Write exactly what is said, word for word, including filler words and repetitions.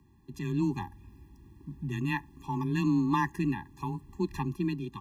เจอลูกอ่ะเดี๋ยวนี้พอมันเริ่มมากขึ้นอ่ะเขาพูดคำที่ไม่ดีต่อ